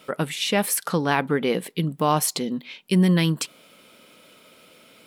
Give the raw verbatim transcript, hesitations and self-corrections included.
of Chefs Collaborative in Boston in the nineteen